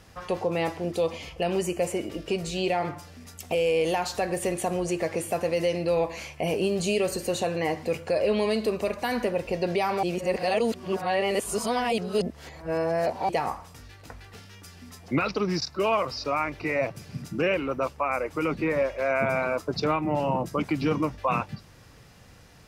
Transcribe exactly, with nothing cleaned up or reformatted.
come appunto la musica che gira, eh, l'hashtag senza musica che state vedendo eh, in giro sui social network. È un momento importante perché dobbiamo dividere la luce. Un altro discorso anche bello da fare, quello che eh, facevamo qualche giorno fa,